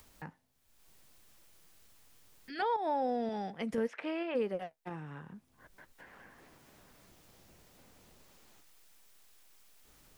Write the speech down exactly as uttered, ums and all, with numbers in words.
No, entonces, ¿qué era?